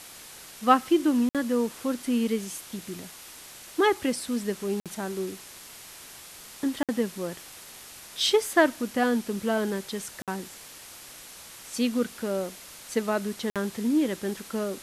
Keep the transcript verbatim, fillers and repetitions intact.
va fi dominat de o forță irezistibilă, mai presus de voința lui. Într-adevăr, ce s-ar putea întâmpla în acest caz? Sigur că se va duce la întâlnire, pentru că